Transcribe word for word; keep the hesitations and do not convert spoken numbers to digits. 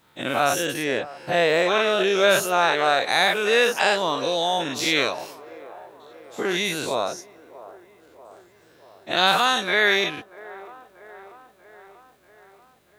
And if I said, yeah, hey, hey, what do you do best like, like, after this, I just want to go home and chill. Where Jesus was. And I find very